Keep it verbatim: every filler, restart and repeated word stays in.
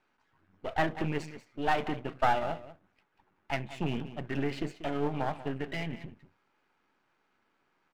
The alchemist lighted the fire, and soon a delicious aroma filled the tent.